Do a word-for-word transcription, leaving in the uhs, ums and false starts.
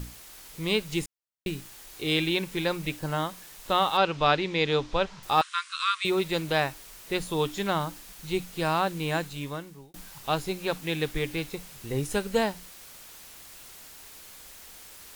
में जिस alien film दिक्खनां तां हर बारी मेरे उप्पर आतंक हावी होई जंदा ऐ ते सोचनां जे क्या नेहा जीवन रूप असें गी अपनी लपेटे च लेई सकदा ऐ।